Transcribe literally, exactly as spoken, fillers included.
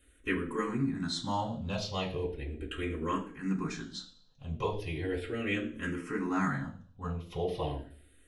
They were growing in a small nest-like opening between the rock and the bushes, and both the erythronium and the fritillaria were in full flower.